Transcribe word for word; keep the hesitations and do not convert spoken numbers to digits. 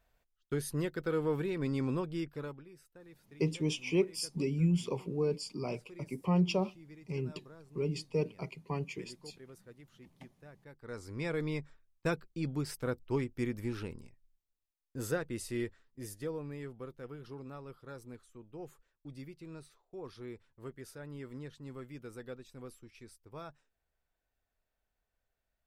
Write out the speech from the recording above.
что с некоторого времени многие корабли стали встречать... It restricts the use of words like acupuncture and registered acupuncturist, превосходивший кита как размерами, так и быстротой передвижения. Записи, сделанные в бортовых журналах разных судов, удивительно схожи в описании внешнего вида загадочного существа,